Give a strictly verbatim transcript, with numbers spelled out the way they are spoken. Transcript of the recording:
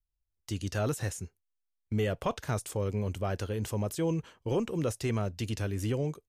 Digitales Hessen. Mehr Podcast-Folgen und weitere Informationen rund um das Thema Digitalisierung